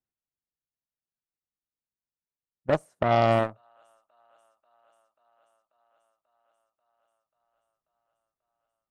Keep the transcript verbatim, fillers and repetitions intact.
بس ف